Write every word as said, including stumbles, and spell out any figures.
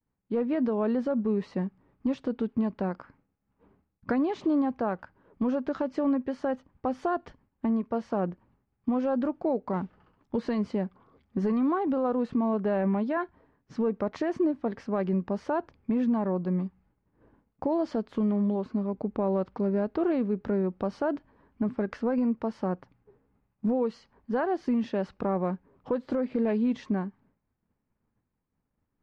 Я ведаў, але забыўся. Нешта тут не так. Канешне, не так. Можа, ты хацеў напісаць «пасад», а не «пасад». Можа, адрукоўка. У сэнсе «Занимай, Беларусь молодая моя, свой пачэсны Volkswagen Passat між народамі». Колас адсунуў млоснага купалу ад клавіатуры і выправіў «Passat» на Volkswagen Passat. Вось, зараз іншая справа, хоць трохі лагічна.